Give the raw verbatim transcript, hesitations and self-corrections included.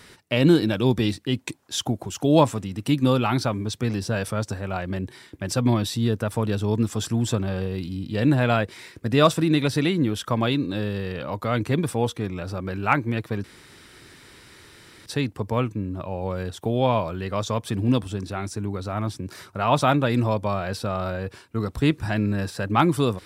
andet end at O B ikke skulle kunne score, fordi det gik noget langsomt med spillet, især i første halvleg, men, men så må jeg sige, at der får de altså åbnet for sluserne i, i anden halvleg. Men det er også fordi Niklas Elenius kommer ind øh, og gør en kæmpe forskel, altså med langt mere kvalitet på bolden og øh, scorer og lægger også op til en hundrede procent chance til Lukas Andersen. Og der er også andre indhopper, altså øh, Luka Prip, han øh, satte mange fødder